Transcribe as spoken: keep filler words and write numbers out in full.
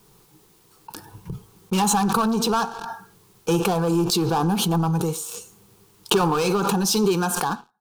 皆さんこんにちは。英会話 YouTuber のひなママです。今日も英語を楽しんでいますか？